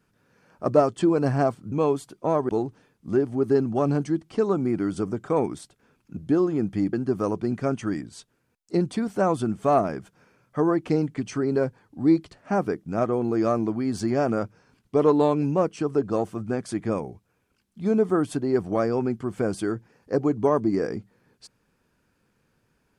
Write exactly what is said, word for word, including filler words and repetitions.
About two and a half most people live within one hundred kilometers of the coast, billion people in developing countries. In two thousand five, Hurricane Katrina wreaked havoc not only on Louisiana, but along much of the Gulf of Mexico. University of Wyoming professor Edward Barbier